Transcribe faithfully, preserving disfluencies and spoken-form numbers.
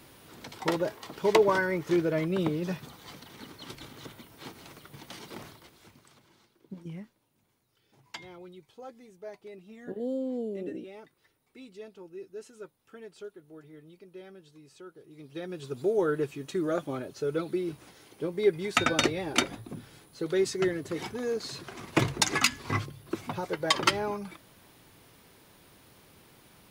pull the, pull the wiring through that I need. Yeah. Now when you plug these back in here Ooh. into the amp, be gentle. This is a printed circuit board here, and you can damage the circuit. You can damage the board if you're too rough on it. So don't be, don't be abusive on the amp. So basically, you're going to take this, pop it back down,